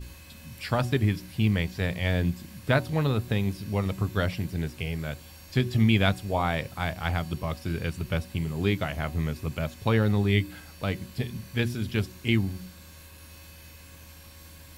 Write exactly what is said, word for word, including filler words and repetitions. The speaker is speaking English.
trusted his teammates, and that's one of the things, one of the progressions in his game that, to, to me, that's why I, I have the Bucks as, as the best team in the league. I have him as the best player in the league. Like, t- this is just a